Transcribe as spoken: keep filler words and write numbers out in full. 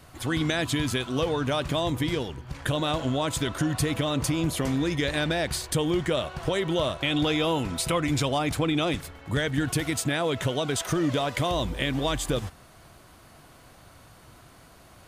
Three matches at lower dot com field. Come out and watch the crew take on teams from Liga M X, Toluca, Puebla, and Leon starting July twenty-ninth. Grab your tickets now at columbus crew dot com and watch the